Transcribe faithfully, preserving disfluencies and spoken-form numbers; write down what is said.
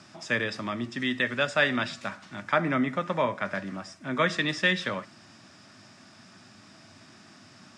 聖霊様導いてくださいました。神の御言葉を語ります。ご一緒に聖書を